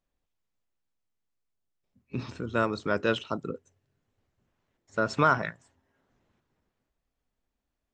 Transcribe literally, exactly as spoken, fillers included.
لا ما سمعتهاش لحد دلوقتي، بس هسمعها يعني.